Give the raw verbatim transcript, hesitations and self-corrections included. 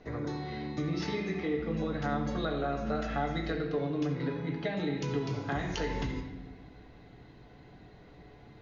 initially ഇത് കേൾക്കുമ്പോൾ ഒരു ഹാർംഫുൾ അല്ലാത്ത ഹാബിറ്റ് ആയിട്ട് തോന്നുമെങ്കിലും it can lead to anxiety